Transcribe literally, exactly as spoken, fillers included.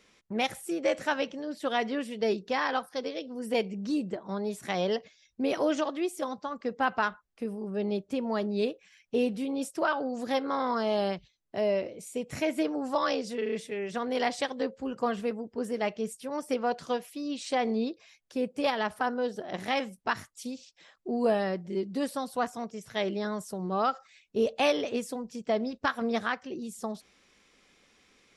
Merci d'être avec nous sur Radio Judaïka. Alors Frédéric, vous êtes guide en Israël, mais aujourd'hui c'est en tant que papa que vous venez témoigner et d'une histoire où vraiment euh, euh, c'est très émouvant et je, je, j'en ai la chair de poule quand je vais vous poser la question. C'est votre fille Shani qui était à la fameuse rave party où euh, deux cent soixante Israéliens sont morts et elle et son petit ami, par miracle, ils sont